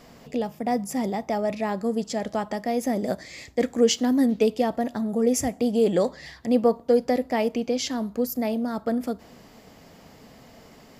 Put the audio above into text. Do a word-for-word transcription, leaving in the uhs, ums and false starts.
लफडाच झाला. त्यावर राघव विचारतो आता काय झालं, तर कृष्णा म्हणते की आपण आंघोळीसाठी गेलो आणि बघतोय तर काय तिथे शॅम्पूच नाही, मग आपण फक्त